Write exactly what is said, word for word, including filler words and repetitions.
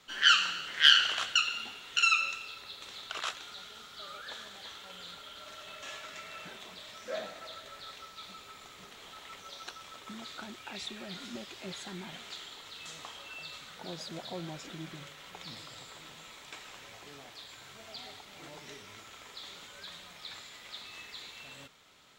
You can as well make a summary, because we're almost leaving.